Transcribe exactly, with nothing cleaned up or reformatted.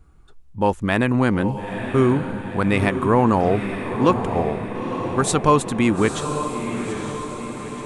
both men and women, who, when they had grown old, looked old, were supposed to be witches.